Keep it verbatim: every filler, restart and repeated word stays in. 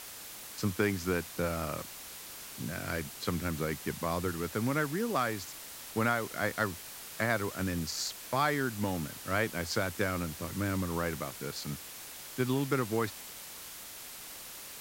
some things that uh, I sometimes I get bothered with. And when I realized, when I, I, I, I had an inspired moment, right? I sat down and thought, man, I'm going to write about this. And did a little bit of voice